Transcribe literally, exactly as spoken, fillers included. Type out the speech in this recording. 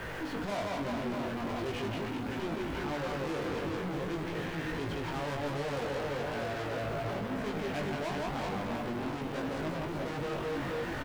It's a power conversation. It's a power of all. And